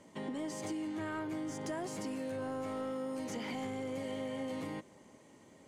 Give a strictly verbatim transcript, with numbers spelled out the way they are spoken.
Misty mountains, dusty roads ahead.